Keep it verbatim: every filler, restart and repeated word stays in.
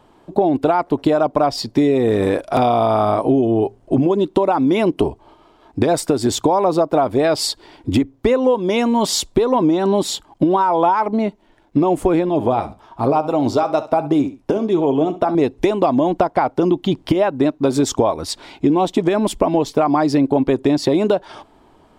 O contrato que era para se ter uh, o, o monitoramento destas escolas através de pelo menos, pelo menos um alarme não foi renovado. A ladrãozada está deitando e rolando, está metendo a mão, está catando o que quer dentro das escolas. E nós tivemos, para mostrar mais a incompetência ainda,